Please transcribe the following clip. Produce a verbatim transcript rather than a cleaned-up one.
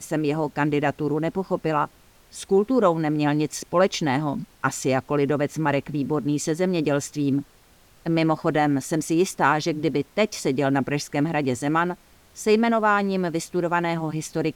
jsem jeho kandidaturu nepochopila. S kulturou neměl nic společného, asi jako lidovec Marek Výborný se zemědělstvím. Mimochodem jsem si jistá, že kdyby teď seděl na Pražském hradě Zeman, se jmenováním vystudovaného historika